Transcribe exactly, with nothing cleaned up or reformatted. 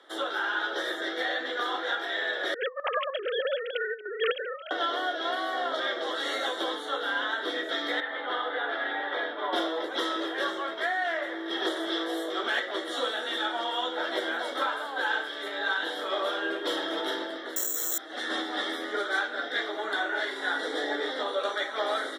Como una reina, todo lo mejor.